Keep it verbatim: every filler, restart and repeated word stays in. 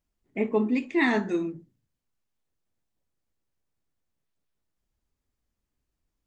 É complicado.